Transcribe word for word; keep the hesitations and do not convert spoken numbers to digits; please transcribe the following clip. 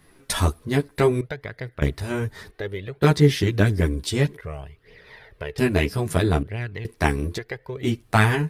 thật nhất trong tất cả các bài thơ, tại vì lúc đó thi sĩ đã gần chết rồi. Bài thơ này không phải làm ra để tặng cho các cô y tá,